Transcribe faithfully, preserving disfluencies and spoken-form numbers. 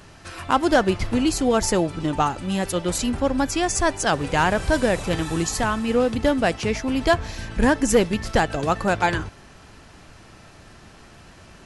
აბუ-დაბი თბილისს უარს ეუბნება. მიაწოდოს ინფორმაცია საწავი და არაბთა გაერთიანებული საამიროებიდან ბაჩიაშვილი და რა გზებით დატოვა ქვეყანა.